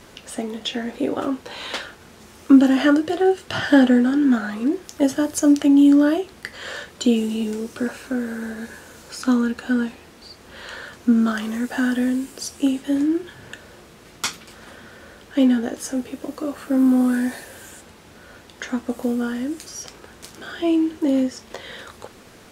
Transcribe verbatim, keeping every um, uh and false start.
signature, if you will. But I have a bit of pattern on mine. Is that something you like? Do you prefer solid colors? Minor patterns, even? I know that some people go for more tropical vibes. Mine is